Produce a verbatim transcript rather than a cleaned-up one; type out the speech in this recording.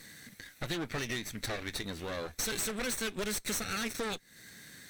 I think we're probably doing some targeting as well. So, so what is the what is? Because I thought